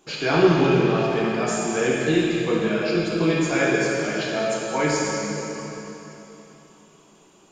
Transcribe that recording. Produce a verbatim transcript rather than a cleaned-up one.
Stern wurde nach dem Ersten Weltkrieg von der Schutzpolizei des Freistaats Preußen.